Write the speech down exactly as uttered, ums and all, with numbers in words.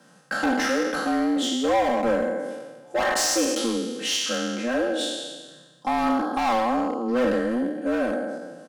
Country claims yonder, what seek ye, strangers, on our living earth?